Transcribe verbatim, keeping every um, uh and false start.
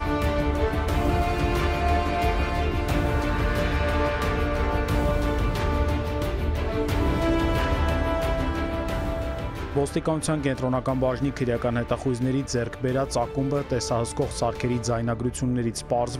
Ոստիկանության կենտրոնական բաժնի քրեական հետախույզներից ձեռք բերած ակումբը տեսահսկող սարքերի ձայնագրություններից պարզվում